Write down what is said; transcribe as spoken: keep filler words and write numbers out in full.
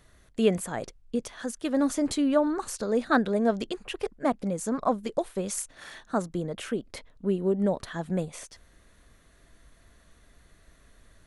The insight it has given us into your masterly handling of the intricate mechanism of the office has been a treat we would not have missed.